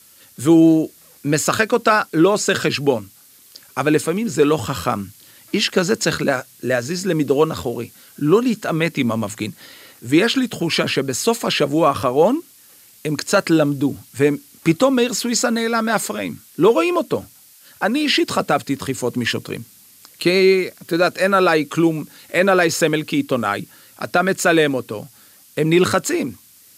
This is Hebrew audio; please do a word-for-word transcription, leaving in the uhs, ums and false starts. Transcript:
והוא משחק אותה, לא עושה חשבון. אבל לפעמים זה לא חכם. איש כזה צריך לה, להזיז למדרון אחורי, לא להתאמת עם המפגין. ויש לי תחושה שבסוף השבוע האחרון, הם קצת למדו, ופתאום מאיר סוויסה נעלם מהפריים. לא רואים אותו. אני אישית חטפתי דחיפות משוטרים. כי, את יודעת, אין עליי כלום, אין עליי סמל כעיתונאי. אתה מצלם אותו. הם נלחצים.